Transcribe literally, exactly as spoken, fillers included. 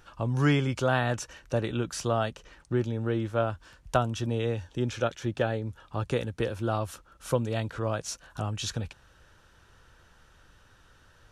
I'm really glad that it looks like Riddling Reaver, Dungeoneer, the introductory game, are getting a bit of love from the anchorites, and I'm just going to